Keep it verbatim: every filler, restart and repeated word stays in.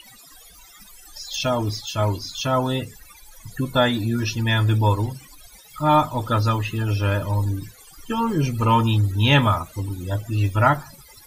Strzały, strzały, strzały. Tutaj już nie miałem wyboru, a okazało się, że on już broni nie ma. To był jakiś wrak